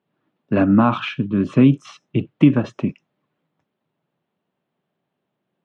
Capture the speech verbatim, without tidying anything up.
La marche de Zeitz est dévastée.